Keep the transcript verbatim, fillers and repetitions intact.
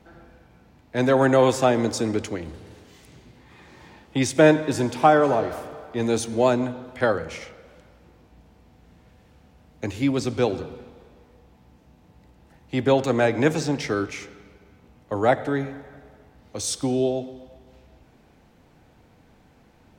And there were no assignments in between. He spent his entire life in this one parish. And he was a builder. He built a magnificent church, a rectory, a school,